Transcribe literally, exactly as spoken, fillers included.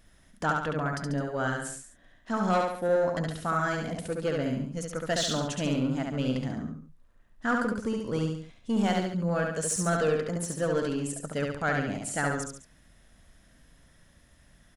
Doctor Martineau was, how helpful and fine and forgiving his professional training had made him, how completely he had ignored the smothered incivilities of their parting at Salisbury.